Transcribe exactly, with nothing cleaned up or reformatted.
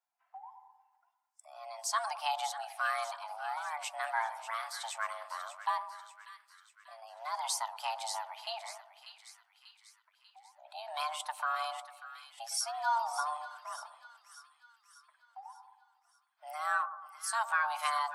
And in some of the cages we find a large number of rats just running about, but in another set of cages over here, we do manage to find a single lone crow. Now, so far we've had